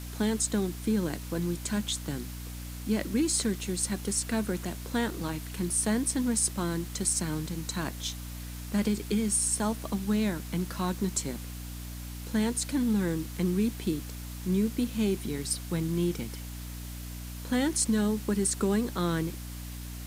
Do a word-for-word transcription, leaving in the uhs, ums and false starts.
Plants don't feel it when we touch them. Yet researchers have discovered that plant life can sense and respond to sound and touch, that it is self-aware and cognitive. Plants can learn and repeat new behaviors when needed. Plants know what is going on